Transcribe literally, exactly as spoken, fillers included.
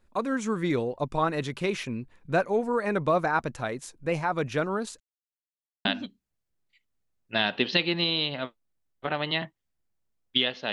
Others reveal, upon education, that over and above appetites, they have a generous. Nah, tipsnya gini, apa namanya? Biasa